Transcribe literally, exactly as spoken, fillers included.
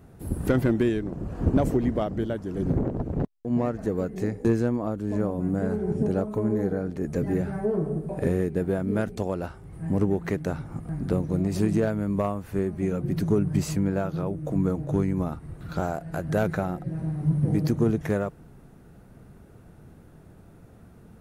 fɛn bɛ yen nɔ n'a foli b'a bɛɛ lajɛlen ye. Omar Diabaté, deuxième adjoint au maire de la commune rurale de Dabia et Dabia maire tɔgɔ la Moribo Keta. Donc nisɔndiya min b'an fɛ bi ka bitikɔli bisimila ka u kunbɛn ko ɲuman ka a da kan bitikɔli kɛra